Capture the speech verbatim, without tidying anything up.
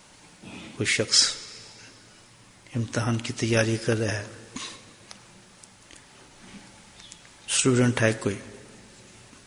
कोई शख्स इम्तिहान की तैयारी कर रहा है, स्टूडेंट है कोई,